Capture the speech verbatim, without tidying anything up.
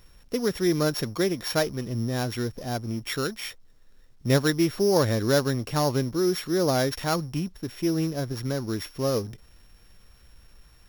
They were three months of great excitement in Nazareth Avenue Church. Never before had Reverend Calvin Bruce realized how deep the feeling of his members flowed.